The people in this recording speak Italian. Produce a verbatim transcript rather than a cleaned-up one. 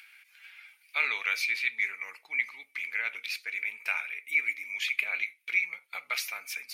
Allora si esibirono alcuni gruppi in grado di sperimentare ibridi musicali prima abbastanza insoliti.